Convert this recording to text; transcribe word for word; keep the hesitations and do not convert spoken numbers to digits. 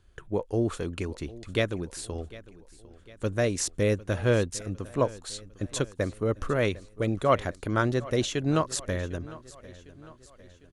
were also guilty, together with Saul. For they spared the herds and the flocks, and took them for a prey, when God had commanded they should not spare them.